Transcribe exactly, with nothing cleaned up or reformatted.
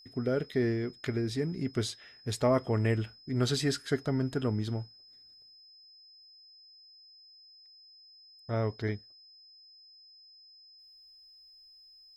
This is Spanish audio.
particular que, que le decían y pues estaba con él. Y no sé si es exactamente lo mismo. Ah, ok.